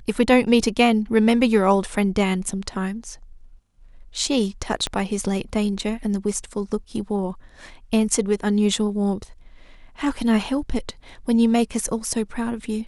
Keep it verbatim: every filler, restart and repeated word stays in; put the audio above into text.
If we don't meet again, remember your old friend Dan sometimes." She, touched by his late danger and the wistful look he wore, answered with unusual warmth, "How can I help it, when you make us all so proud of you?"